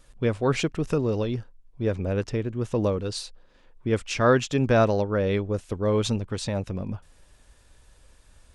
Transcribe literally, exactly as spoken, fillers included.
We have worshipped with the lily, we have meditated with the lotus, we have charged in battle array with the rose and the chrysanthemum.